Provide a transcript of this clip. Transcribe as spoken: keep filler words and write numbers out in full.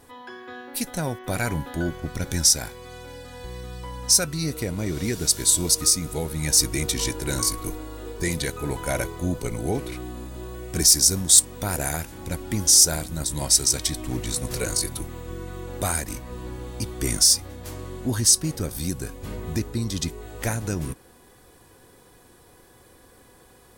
Que tal parar um pouco para pensar? Sabia que a maioria das pessoas que se envolvem em acidentes de trânsito tende a colocar a culpa no outro? Precisamos parar para pensar nas nossas atitudes no trânsito. Pare e pense. O respeito à vida depende de cada um.